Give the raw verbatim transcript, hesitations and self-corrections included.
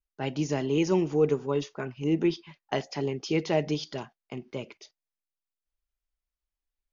Bei dieser Lesung wurde Wolfgang Hilbig als talentierter Dichter entdeckt.